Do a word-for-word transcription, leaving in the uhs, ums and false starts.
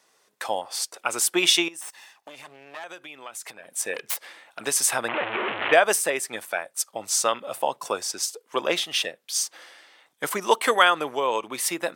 cost. As a species, we have never been less connected, and this is having a devastating effect on some of our closest relationships. If we look around the world, we see that